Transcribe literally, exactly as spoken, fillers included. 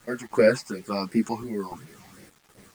larger quest of uh, people who are